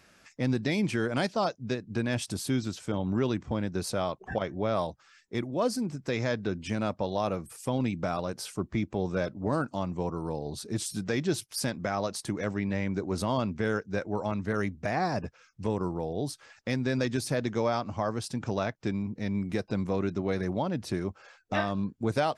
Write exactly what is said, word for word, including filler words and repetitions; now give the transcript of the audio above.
And the danger, and I thought that Dinesh D'Souza's film really pointed this out quite well. It wasn't that they had to gin up a lot of phony ballots for people that weren't on voter rolls. It's they just sent ballots to every name that was on very that were on very bad voter rolls, and then they just had to go out and harvest and collect and and get them voted the way they wanted to, um, without